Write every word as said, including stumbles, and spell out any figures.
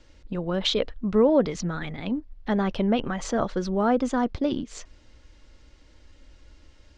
Your worship, Broad is my name, and I can make myself as wide as I please.